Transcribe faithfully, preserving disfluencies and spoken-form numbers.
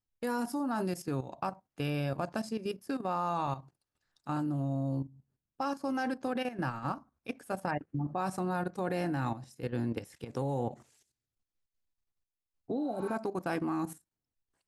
いやー、そうなんですよ。あって、私実は、あの、パーソナルトレーナー、エクササイズのパーソナルトレーナーをしてるんですけど、おー、ありがとうございます。